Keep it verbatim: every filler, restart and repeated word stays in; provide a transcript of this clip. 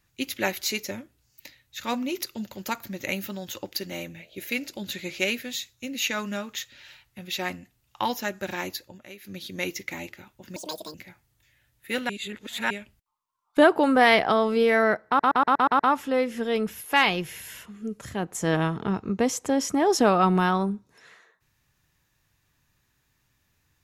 iets blijft zitten, schroom niet om contact met een van ons op te nemen. Je vindt onze gegevens in de show notes en we zijn altijd bereid om even met je mee te kijken of met je mee te denken. Veel plezier. Welkom bij alweer aflevering vijf. Het gaat uh, best uh, snel zo allemaal.